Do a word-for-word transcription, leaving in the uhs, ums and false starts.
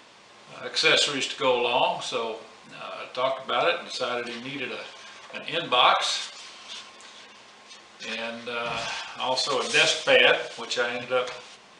accessories to go along. So uh, I talked about it and decided he needed a, an inbox and uh, also a desk pad, which I ended up